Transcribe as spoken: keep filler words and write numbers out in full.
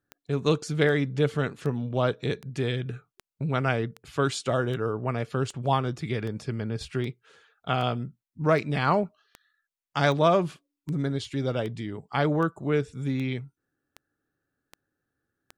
It looks very different from what it did when I first started or when I first wanted to get into ministry. Um, right now, I love the ministry that I do. I work with the